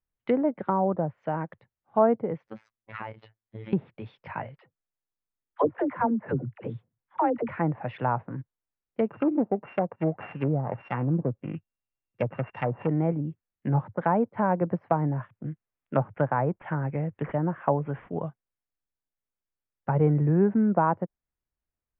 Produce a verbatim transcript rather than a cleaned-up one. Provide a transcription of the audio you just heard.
Stille Grau, das sagt: „Heute ist es kalt, richtig kalt.“ Putze kam pünktlich, heute kein Verschlafen. Der grüne Rucksack wog schwer auf seinem Rücken. Der Kristall für Nelly: noch drei Tage bis Weihnachten, noch drei Tage, bis er nach Hause fuhr. Bei den Löwen wartete